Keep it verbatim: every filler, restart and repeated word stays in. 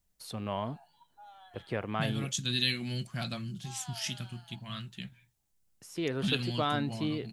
So no, perché Beh, però ormai c'è da dire che comunque Adam risuscita tutti quanti. sì, lo so Quello è tutti molto quanti, buono.